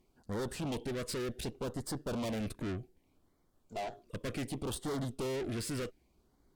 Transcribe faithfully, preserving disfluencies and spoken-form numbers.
Nejlepší motivace je předplatit si permanentku. No. A pak je ti prostě líto, že si za